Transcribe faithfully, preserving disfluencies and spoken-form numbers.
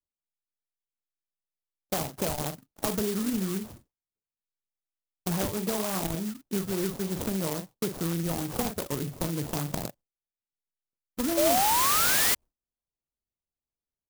Oh God, I believe to help me go on is the release of the single History Beyond separately from the contact.